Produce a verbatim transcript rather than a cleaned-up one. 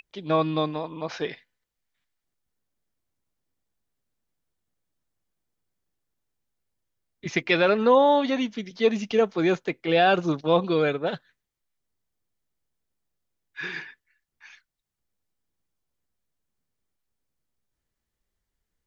Que No, no, no, no sé. Y se quedaron, no, ya ni, ya ni siquiera podías teclear, supongo, ¿verdad?